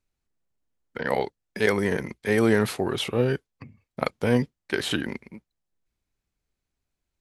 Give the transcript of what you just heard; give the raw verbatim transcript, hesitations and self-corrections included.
Thing old Alien Alien Force, right? I think. Get shooting.